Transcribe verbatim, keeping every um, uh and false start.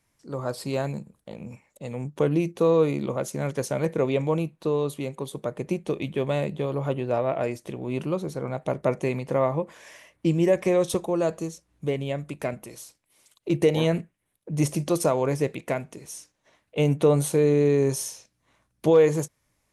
Los hacían en, en un pueblito y los hacían artesanales, pero bien bonitos, bien con su paquetito. Y yo, me, yo los ayudaba a distribuirlos, esa era una par- parte de mi trabajo. Y mira que los chocolates venían picantes y tenían distintos sabores de picantes. Entonces, pues